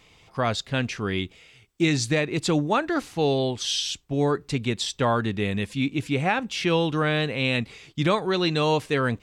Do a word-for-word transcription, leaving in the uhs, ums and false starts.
cross country is that it's a wonderful sport to get started in. If you if you have children and you don't really know if they're in